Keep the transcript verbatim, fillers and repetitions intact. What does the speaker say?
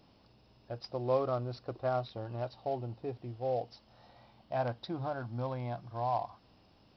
That's the load on this capacitor, and that's holding fifty volts at a two hundred milliamp draw.